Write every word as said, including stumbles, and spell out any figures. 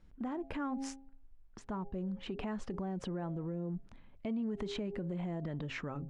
That accounts... Stopping, she cast a glance around the room, ending with a shake of the head and a shrug.